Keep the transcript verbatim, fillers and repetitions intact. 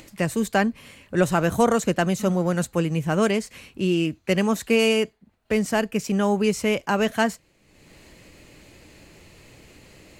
te asustan, los abejorros, que también son muy buenos polinizadores, y tenemos que pensar que si no hubiese abejas,